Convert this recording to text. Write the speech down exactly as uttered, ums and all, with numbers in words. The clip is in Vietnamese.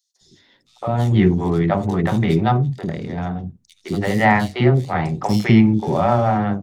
Có nhiều người đông người tắm biển lắm, với lại, ờ, chị có thể ra phía ngoài công viên của